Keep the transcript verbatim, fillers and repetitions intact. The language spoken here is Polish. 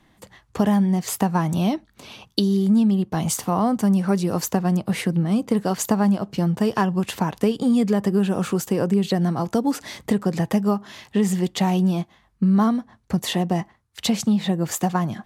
poranne wstawanie i nie mieli Państwo, to nie chodzi o wstawanie o siódmej, tylko o wstawanie o piątej albo czwartej i nie dlatego, że o szóstej odjeżdża nam autobus, tylko dlatego, że zwyczajnie mam potrzebę wcześniejszego wstawania.